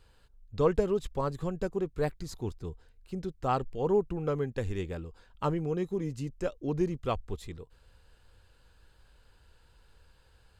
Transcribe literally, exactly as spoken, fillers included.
দলটা রোজ পাঁচ ঘন্টা করে প্র্যাকটিস করত, কিন্তু তারপরও টুর্নামেন্টটা হেরে গেল। আমি মনে করি জিতটা ওদেরই প্রাপ্য ছিল।